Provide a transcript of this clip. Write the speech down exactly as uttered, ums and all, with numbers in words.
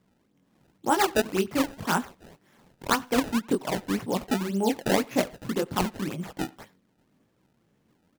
One of the greatest tasks after he took office was to remove all threats to the comprehensive.